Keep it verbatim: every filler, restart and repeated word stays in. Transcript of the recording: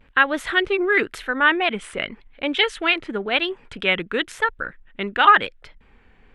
I was hunting roots for my medicine, and just went to the wedding to get a good supper, and got it.